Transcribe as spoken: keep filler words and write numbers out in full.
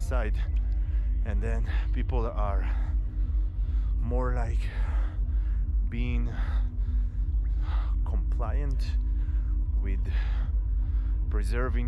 side, and then people are more like being compliant with preserving